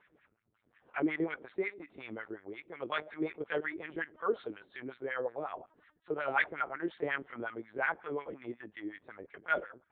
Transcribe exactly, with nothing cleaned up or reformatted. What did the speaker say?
I'm meeting with the safety team every week and would like to meet with every injured person as soon as they are well, so that I can understand from them exactly what we need to do to make it better.